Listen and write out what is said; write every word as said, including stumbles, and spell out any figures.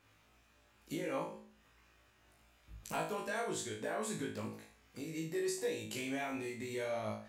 You know, I thought that was good. That was a good dunk. He, he did his thing. He came out in the, the uh,